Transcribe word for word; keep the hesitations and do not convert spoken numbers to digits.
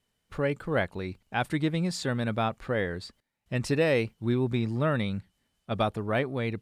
Pray Correctly after giving his sermon about prayers, and today we will be learning about the right way to